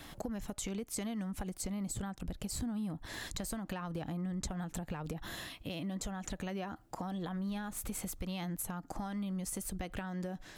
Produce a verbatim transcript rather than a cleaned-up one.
come faccio io lezione non fa lezione nessun altro, perché sono io, cioè sono Claudia e non c'è un'altra Claudia, e non c'è un'altra Claudia con la mia stessa esperienza, con il mio stesso background